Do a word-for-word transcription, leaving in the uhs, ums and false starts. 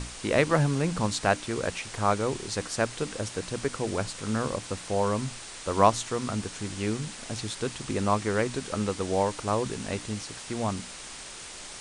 The Abraham Lincoln statue at Chicago is accepted as the typical Westerner of the Forum, the Rostrum and the Tribune, as he stood to be inaugurated under the war cloud in eighteen sixty-one.